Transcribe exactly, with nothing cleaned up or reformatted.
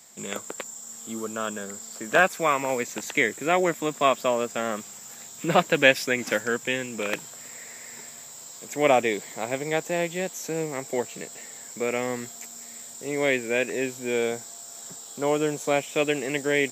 you know, you would not know. See, that's why I'm always so scared, because I wear flip-flops all the time. Not the best thing to herp in, but it's what I do. I haven't got tagged yet, so I'm fortunate. But, um, anyways, that is the northern slash southern intergrade